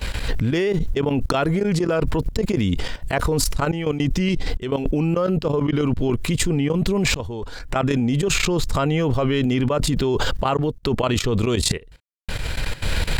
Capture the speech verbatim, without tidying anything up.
লেহ এবং কার্গিল জেলার প্রত্যেকেরই এখন স্থানীয় নীতি এবং উন্নয়ন তহবিলের উপর কিছু নিয়ন্ত্রণ সহ তাদের নিজস্ব স্থানীয়ভাবে নির্বাচিত পার্বত্য পরিষদ রয়েছে।